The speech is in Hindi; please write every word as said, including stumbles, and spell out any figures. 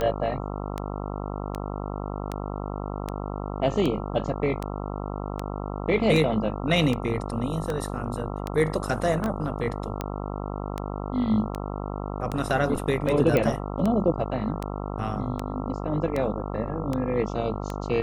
जाता है, ऐसे ही है। अच्छा पेट, पेट है इसका पेट आंसर? नहीं नहीं, पेट तो नहीं है सर इसका आंसर। पेट तो खाता है ना अपना, पेट तो हम्म अपना सारा कुछ पेट में ही तो वही तो कह जाता रहा है। हूँ ना, वो तो खाता है ना। हाँ हम्म, इसका आंसर क्या हो सकता है यार मेरे हिसाब से?